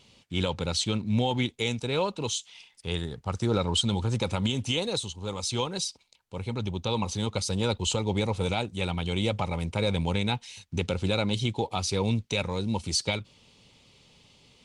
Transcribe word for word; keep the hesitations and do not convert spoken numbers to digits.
y la Operación Móvil, entre otros. El Partido de la Revolución Democrática también tiene sus observaciones. Por ejemplo, el diputado Marcelino Castañeda acusó al gobierno federal y a la mayoría parlamentaria de Morena de perfilar a México hacia un terrorismo fiscal.